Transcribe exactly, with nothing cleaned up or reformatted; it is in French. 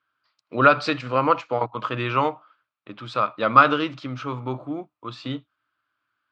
Où là, tu sais, tu vraiment, tu peux rencontrer des gens et tout ça. Il y a Madrid qui me chauffe beaucoup aussi.